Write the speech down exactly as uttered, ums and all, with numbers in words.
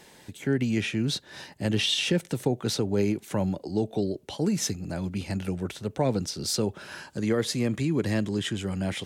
security issues and to shift the focus away from local policing. That would be handed over to the provinces. So uh, the R C M P would handle issues around national